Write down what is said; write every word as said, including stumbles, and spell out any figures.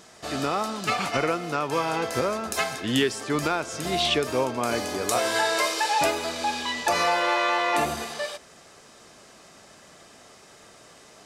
Нам рановато, есть у нас еще дома дела.